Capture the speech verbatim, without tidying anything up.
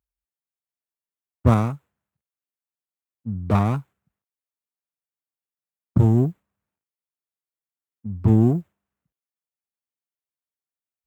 ba, ba, bu, bu,